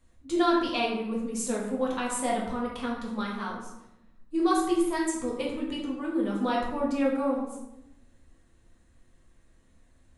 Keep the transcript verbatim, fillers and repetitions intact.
Do not be angry with me, sir, for what I said upon account of my house. You must be sensible it would be the ruin of my poor dear girls.